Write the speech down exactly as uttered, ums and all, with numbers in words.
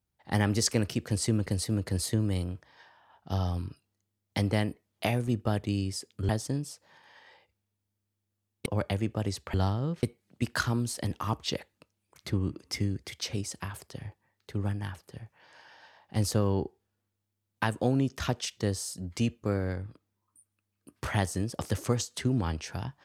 and I'm just going to keep consuming, consuming, consuming. Um, and then everybody's presence or everybody's love, it becomes an object to to to chase after, to run after. And so I've only touched this deeper presence of the first two mantra,